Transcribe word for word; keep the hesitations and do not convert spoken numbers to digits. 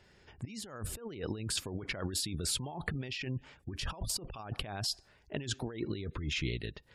These are affiliate links for which I receive a small commission, which helps the podcast and is greatly appreciated.